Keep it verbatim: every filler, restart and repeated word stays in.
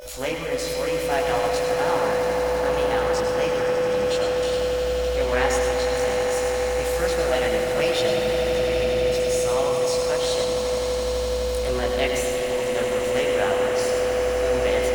Labor is forty-five dollars per hour. How many hours of labor are being charged? Here we're asking two things. We first will write an equation that we can use to solve this question and let x equal the number of labor hours.